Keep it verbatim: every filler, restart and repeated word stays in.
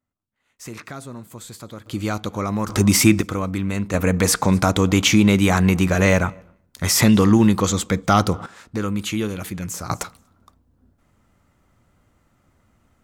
Se il caso non fosse stato archiviato con la morte di Sid, probabilmente avrebbe scontato decine di anni di galera, essendo l'unico sospettato dell'omicidio della fidanzata.